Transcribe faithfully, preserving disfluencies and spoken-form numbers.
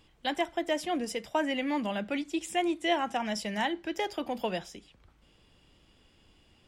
L'interprétation de ces trois éléments dans la politique sanitaire internationale peut être controversée.